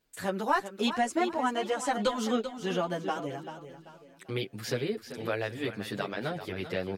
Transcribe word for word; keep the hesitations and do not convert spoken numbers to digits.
extrême droite, et il passe même pour un adversaire dangereux de Jordan Bardella. Mais vous savez, on l'a vu avec M. Darmanin qui avait été annoncé